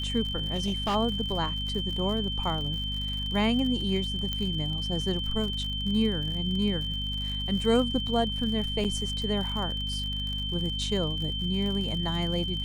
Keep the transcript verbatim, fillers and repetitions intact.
trooper, as he followed the black to the door of the parlor, rang in the ears of the females as it approached nearer and nearer, and drove the blood from their faces to their hearts with a chill that nearly annihilated